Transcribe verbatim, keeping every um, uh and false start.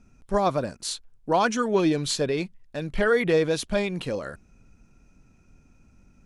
Providence, Roger Williams City, and Perry Davis Painkiller.